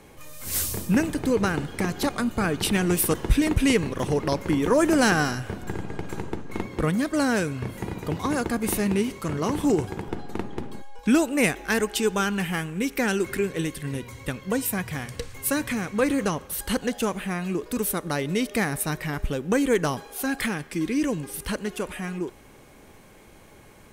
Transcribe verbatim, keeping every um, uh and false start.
នឹងទទួលបានការចាប់អាំងប៉ាវឈ្នះលុយសុទ្ធភ្លាមភ្លាមរហូតដល់ពីររយដុល្លារប្រញាប់ឡើងកុំឲ្យឱកាសពិសេសនេះកន្លងហួសលោកអ្នកអាចរកជាបាននៅហាងនីកាលក់គ្រឿងអេឡិចត្រូនិកទាំងបីសាខាសាខាបីរយដប់ស្ថិតនៅជាប់ហាងលក់ទូរស័ព្ទដៃនីកាសាខាផ្លូវបីរយដប់សាខាគិរីរម្យស្ថិតនៅជាប់ហាងលក់